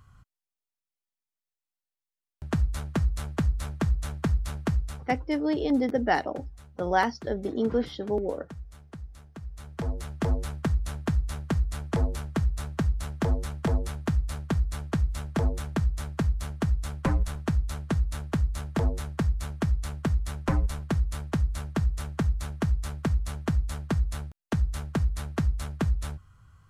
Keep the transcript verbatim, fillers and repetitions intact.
Effectively ended the battle, the last of the English Civil War.